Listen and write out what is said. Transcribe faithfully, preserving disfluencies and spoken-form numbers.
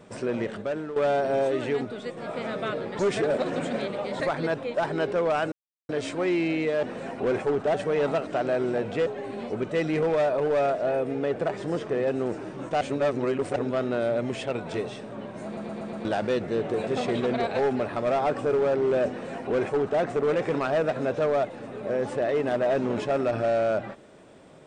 اللي قبل ويجيو المنتوجات اللي فيها بعض المشاكل. فاحنا احنا توا عندنا شويه والحوت شويه ضغط على الجيب، وبالتالي هو هو ما يطرحش مشكله لانه تعرف نظموا في رمضان مش شهر الدجاج. العباد تشهي اللحوم الحمراء اكثر والحوت اكثر، ولكن مع هذا احنا توا ساعين على انه ان شاء الله